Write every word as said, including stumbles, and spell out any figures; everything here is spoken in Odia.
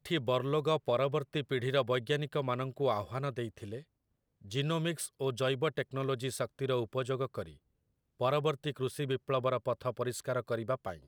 ବର୍ଲୋଗ ପରବର୍ତ୍ତୀ ପିଢ଼ିର ବୈଜ୍ଞାନିକମାନଙ୍କୁ ଆହ୍ୱାନ ଦେଇଥିଲେ, ଜିନୋମିକ୍ସ ଓ ଜୈବ ଟେକ୍ନୋଲୋଜି ଶକ୍ତିର ଉପଯୋଗ କରି ପରବର୍ତ୍ତୀ କୃଷି ବିପ୍ଳବର ପଥ ପରିଷ୍କାର କରିବା ପାଇଁ ।